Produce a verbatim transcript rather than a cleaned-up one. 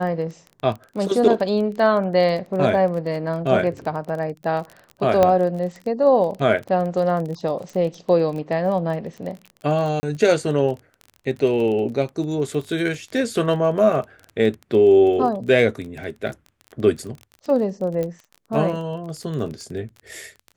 ないです。あ、まあ、一応なんかそうすると、インターンでフルはい、タイムで何ヶはい、月か働いたこはい、とははい。あるんですけど、はい。ちゃんとなんでしょう、正規雇用みたいなのはないですね。ああ、じゃあ、その、えっと、学部を卒業して、そのまま、えっと、はい。大学院に入ったドイツの。そうです、そうです。はい。ああ、そうなんですね。